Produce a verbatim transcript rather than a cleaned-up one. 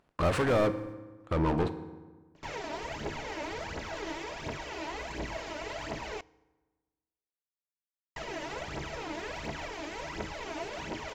I forgot. I mumbled.